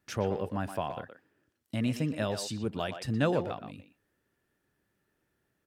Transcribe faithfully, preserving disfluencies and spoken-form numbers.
control of my Father. Anything else you would like to know about me?